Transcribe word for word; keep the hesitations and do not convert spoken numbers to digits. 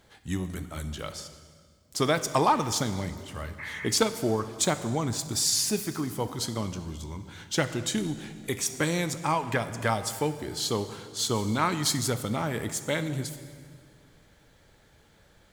You have been unjust. So that's a lot of the same language, right? Except for chapter one is specifically focusing on Jerusalem. Chapter two expands out God's focus. So, so now you see Zephaniah expanding his